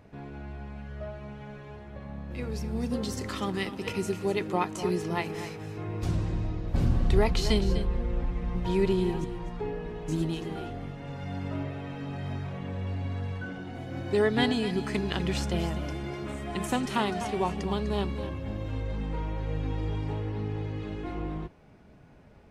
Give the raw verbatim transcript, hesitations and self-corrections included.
It was more than just a comment because of what it brought to his life. Direction, beauty, meaning. There were many who couldn't understand, and sometimes he walked among them.